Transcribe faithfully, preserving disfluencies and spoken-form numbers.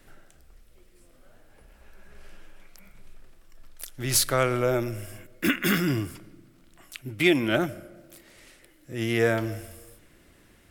Vi skal begynne i